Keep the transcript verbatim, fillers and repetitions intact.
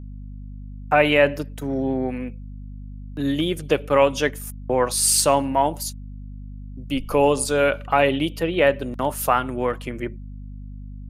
I had to leave the project for some months because uh, I literally had no fun working with